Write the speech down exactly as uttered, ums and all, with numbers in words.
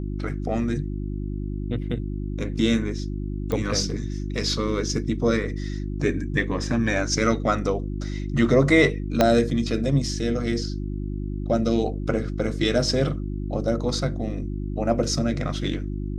responden, ¿entiendes? Y no sé, Comprendo. eso, ese tipo de, de, de cosas me dan celo cuando yo creo que la definición de mis celos es cuando pre- prefiero hacer otra cosa con una persona que no soy yo.